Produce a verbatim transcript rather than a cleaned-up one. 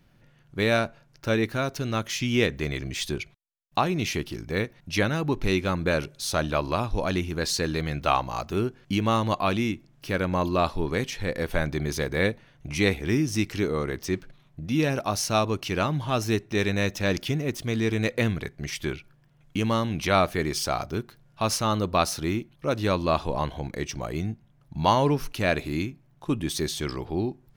veya Tarikat-ı Nakşiye denilmiştir. Aynı şekilde Cenab-ı Peygamber sallallahu aleyhi ve sellemin damadı İmam-ı Ali keremallahu veçhe Efendimiz'e de cehri zikri öğretip diğer ashab-ı kiram hazretlerine telkin etmelerini emretmiştir. İmam Cafer-i Sadık, Hasan-ı Basri radıyallahu anhum ecmaîn, Ma'ruf Kerhi, Kuddise sirruhu